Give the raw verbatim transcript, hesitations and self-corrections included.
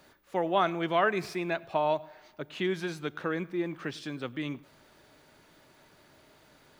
For one, we've already seen that Paul accuses the Corinthian Christians of being